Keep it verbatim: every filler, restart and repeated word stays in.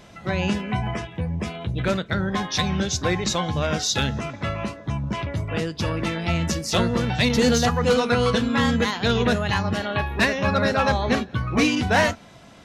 Rain. You're gonna turn and chain this lady song I sing. Well, join your hands and circle hands to the left, go the road and round. You know an element of left, and the middle left, and we that.